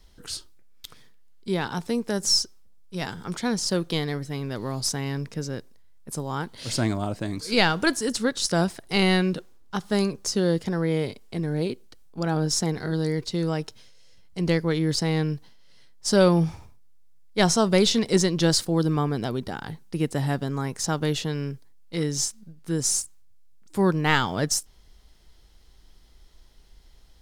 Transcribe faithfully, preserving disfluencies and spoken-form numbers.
Yeah, I think that's, yeah, I'm trying to soak in everything that we're all saying because it, it's a lot. We're saying a lot of things. Yeah, but it's it's rich stuff. And I think to kind of reiterate what I was saying earlier too, like, and Derek, what you were saying, so yeah, salvation isn't just for the moment that we die to get to heaven. Like, salvation is this for now. It's